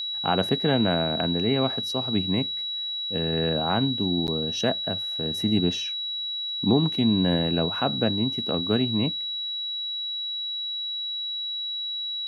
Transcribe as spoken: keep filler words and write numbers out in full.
على فكرة أنا أنا ليا واحد صاحبي هناك، آه، عنده شقة في سيدي بشر. ممكن آه، لو حابة إن أنتي تأجري هناك.